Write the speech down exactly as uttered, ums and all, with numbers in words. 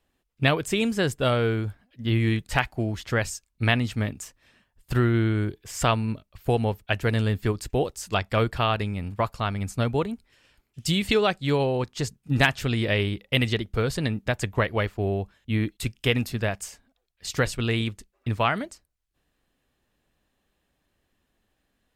Now, it seems as though you tackle stress management through some form of adrenaline-filled sports like go-karting and rock climbing and snowboarding. Do you feel like you're just naturally a energetic person and that's a great way for you to get into that stress-relieved environment?